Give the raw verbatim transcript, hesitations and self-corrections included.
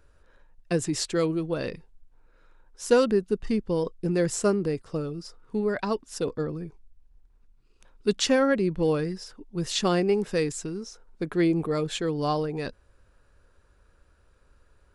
as he strode away. So did the people in their Sunday clothes who were out so early. The charity boys with shining faces, the greengrocer lolling at